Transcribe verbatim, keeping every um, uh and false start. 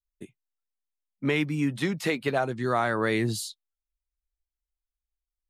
Maybe you do take it out of your I R As